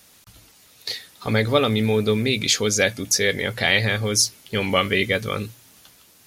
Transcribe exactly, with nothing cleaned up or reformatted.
Ha meg valami módon mégis hozzá tudsz érni a kályhához, nyomban véged van.